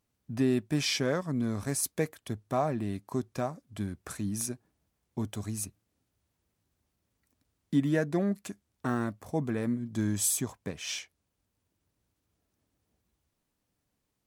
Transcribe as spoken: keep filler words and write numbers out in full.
Des pêcheurs ne respectent pas les quotas de prise autorisés. Il y a donc un problème de surpêche.